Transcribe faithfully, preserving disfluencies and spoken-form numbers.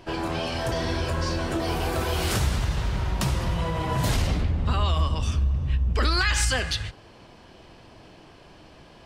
Oh, blessed!